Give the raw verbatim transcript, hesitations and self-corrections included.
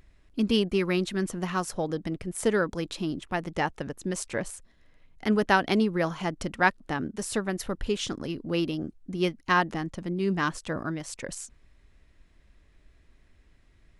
Indeed, the arrangements of the household had been considerably changed by the death of its mistress, and without any real head to direct them, the servants were patiently waiting the advent of a new master or mistress.